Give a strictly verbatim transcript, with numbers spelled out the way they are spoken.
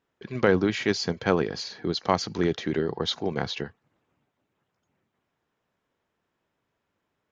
Written by Lucius Ampelius, who was possibly a tutor or schoolmaster.